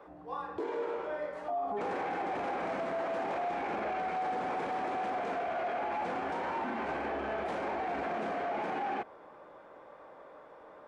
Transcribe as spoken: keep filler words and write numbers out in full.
One, two, three, four.